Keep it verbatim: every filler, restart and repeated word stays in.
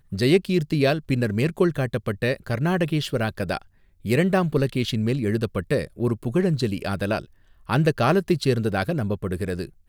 ஜெயகீர்த்தியால் பின்னர் மேற்கோள் காட்டப்பட்ட கர்நாடகேஷ்வரா கதா, இரண்டாம் புலகேஷின் மேல் எழுதப்பட்ட ஒரு புகழஞ்சலி ஆதலால் அந்த காலத்தைச் சேர்ந்ததாக நம்பப்படுகிறது.